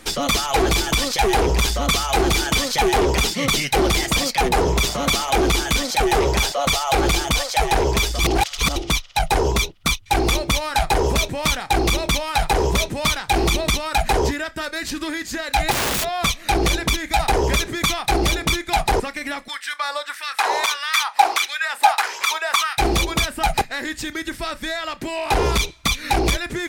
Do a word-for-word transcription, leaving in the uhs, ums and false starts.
Só balada na xereca, só balada na xereca. De todas essas caras, só balada na xereca, só balada na xereca. Vambora, vambora, vambora, vambora, vambora. Diretamente do Rio de Janeiro. Ele pica, ele pica, ele pica. Só quem já curtiu bailão de favela. Vamos nessa, vamos nessa, vamos nessa. É ritmo de favela, porra. Ele pica.